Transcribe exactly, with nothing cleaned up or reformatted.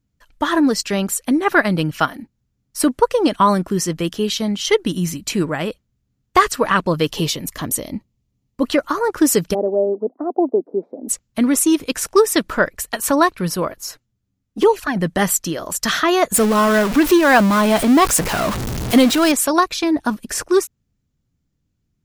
bottomless drinks, and never-ending fun. So booking an all-inclusive vacation should be easy too, right? That's where Apple Vacations comes in. Book your all-inclusive getaway with Apple Vacations and receive exclusive perks at select resorts. You'll find the best deals to Hyatt, Zilara, Riviera Maya in Mexico and enjoy a selection of exclusive